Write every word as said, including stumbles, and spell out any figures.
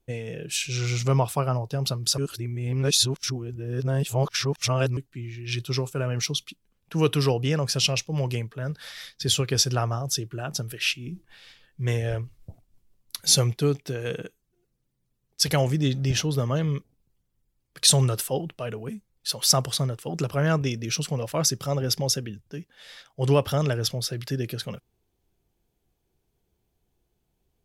Mais je, je veux m'en refaire à long terme, ça me sert des mimes, ils font que je j'en de puis j'ai toujours fait la même chose, puis tout va toujours bien, donc ça ne change pas mon game plan. C'est sûr que c'est de la merde, c'est plate, ça me fait chier. Mais euh, somme toute, euh, tu sais, quand on vit des, des choses de même qui sont de notre faute, by the way, qui sont cent pour cent de notre faute, la première des, des choses qu'on doit faire, c'est prendre responsabilité. On doit prendre la responsabilité de ce qu'on a fait.